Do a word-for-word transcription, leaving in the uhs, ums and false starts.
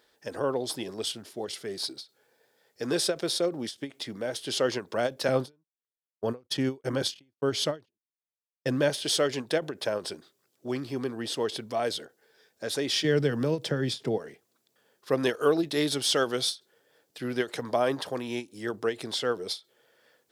and hurdles the enlisted force faces. In this episode, we speak to Master Sergeant Brad Townsend, one oh two M S G First Sergeant, and Master Sergeant Deborah Townsend, Wing Human Resource Advisor, as they share their military story. From their early days of service through their combined twenty-eight year break in service,